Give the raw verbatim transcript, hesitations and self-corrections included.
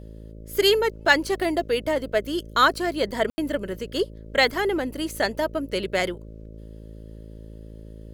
శ్రీమద్ పంచఖండ పీఠాధిపతి ఆచార్య ధర్మేంద్ర మృతికి ప్రధానమంత్రి సంతాపం తెలిపారు.